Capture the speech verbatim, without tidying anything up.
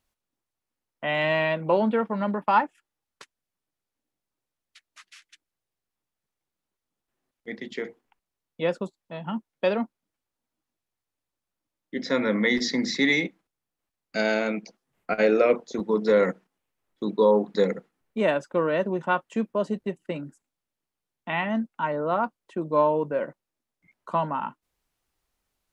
And volunteer for number five. Hey, teacher. Yes, uh-huh. Pedro? It's an amazing city, and I love to go there, to go there. Yes, correct. We have two positive things. And I love to go there, comma.